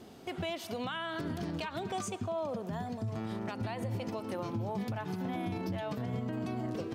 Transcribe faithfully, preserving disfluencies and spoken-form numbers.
Esse peixe do mar que arranca esse couro da mão, pra trás é ficou teu amor, pra frente é o vento.